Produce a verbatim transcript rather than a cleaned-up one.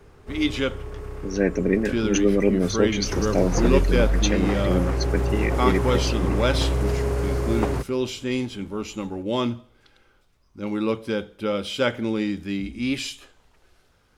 За это время международное сообщество стало свидетелем окончания периода деспотии и репрессий. Then we looked at, uh, secondly, the East,